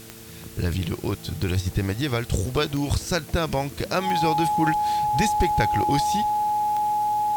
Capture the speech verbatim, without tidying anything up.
La ville haute de la cité médiévale, troubadours, saltimbanques, amuseurs de foule, des spectacles aussi.